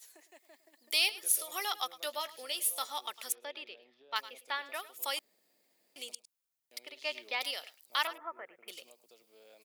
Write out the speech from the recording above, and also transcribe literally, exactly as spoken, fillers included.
ଦେନ୍ ଷୋହଳ ଅକ୍ଟୋବର ଉଣେଇଶଶହ ଅଠସ୍ତରୀରେ ପାକିସ୍ତାନର ଫୈଜ କ୍ରିକେଟ କ୍ୟାରିୟର ଆରମ୍ଭ କରିଥିଲେ।